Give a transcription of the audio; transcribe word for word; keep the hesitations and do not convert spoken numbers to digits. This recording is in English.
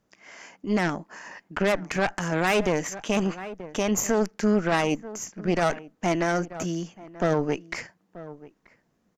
Now, Grab dri- uh, riders can cancel two rides without penalty per week.